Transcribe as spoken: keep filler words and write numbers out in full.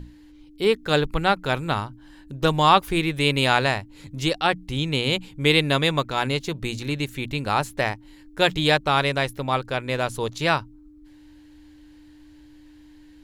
एह् कल्पना करना दमाग फेरी देने आह्‌ला ऐ जे हट्टी ने मेरे नमें मकानै च बिजली दी फिटिंग आस्तै घटिया तारें दा इस्तेमाल करने दा सोचेआ।